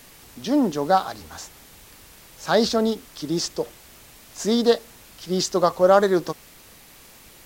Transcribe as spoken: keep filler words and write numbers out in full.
順序があります。最初にキリスト、次いでキリストが来られると